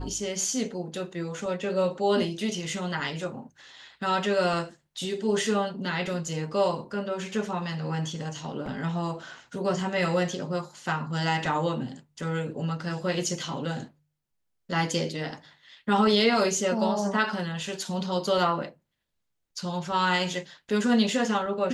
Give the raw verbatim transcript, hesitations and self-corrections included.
一些细部，就比如说这个玻璃具体是用哪一种，然后这个局部是用哪一种结构，更多是这方面的问题的讨论。然后如果他们有问题，也会返回来找我们，就是我们可以会一起讨论来解决。然后也有一些公司，它哦，可能是从头做到尾，从方案一直，比如说你设想，如果